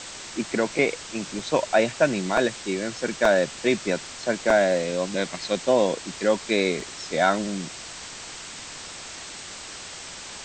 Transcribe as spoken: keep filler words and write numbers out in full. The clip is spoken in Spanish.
y creo que incluso hay hasta animales que viven cerca de Pripyat, cerca de donde pasó todo, y creo que se han